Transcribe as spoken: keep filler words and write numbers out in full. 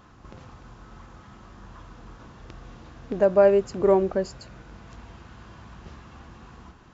добавить громкость